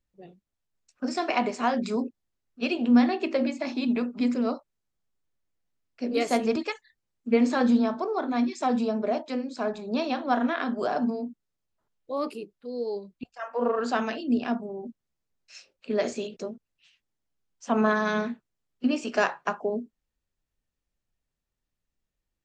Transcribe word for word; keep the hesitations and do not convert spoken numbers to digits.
Itu sampai ada salju. Jadi gimana kita bisa hidup gitu loh? Gak Iya bisa. sih. Jadi kan, dan saljunya pun warnanya salju yang beracun, saljunya yang warna abu-abu, Oh gitu. dicampur sama ini abu. Gila sih itu. Sama ini sih Kak, aku